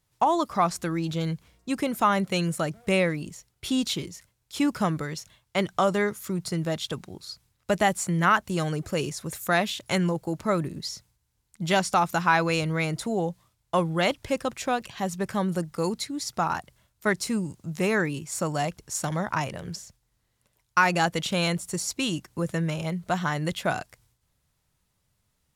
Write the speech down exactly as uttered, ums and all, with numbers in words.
All across the region, you can find things like berries, peaches, cucumbers, and other fruits and vegetables. But that's not the only place with fresh and local produce. Just off the highway in Rantoul, a red pickup truck has become the go-to spot for two very select summer items. I got the chance to speak with the man behind the truck.